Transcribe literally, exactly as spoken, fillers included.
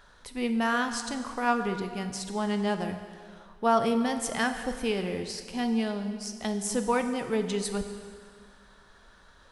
to be massed and crowded against one another, while immense amphitheaters, canyons, and subordinate ridges with